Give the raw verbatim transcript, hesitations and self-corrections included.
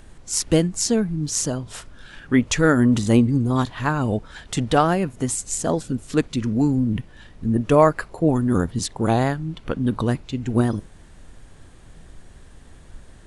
Spencer himself returned, they knew not how, to die of this self-inflicted wound in the dark corner of his grand but neglected dwelling.